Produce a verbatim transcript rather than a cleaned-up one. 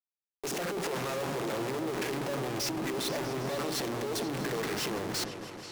Está conformado por la unión de treinta municipios agrupados en dos microrregiones.